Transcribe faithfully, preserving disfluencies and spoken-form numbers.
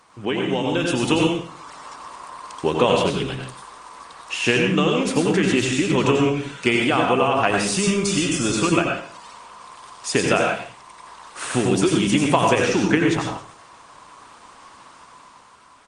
为我们的祖宗，我告诉你们，神能从这些石头中给亚伯拉罕兴起子孙来。现在斧子已经放在树根上，